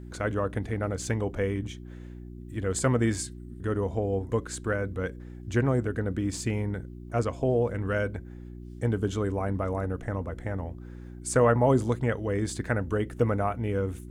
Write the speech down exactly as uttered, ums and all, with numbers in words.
side jar contained on a single page. You know, some of these go to a whole book spread, but generally they're going to be seen as a whole and read individually line by line or panel by panel. So I'm always looking at ways to kind of break the monotony of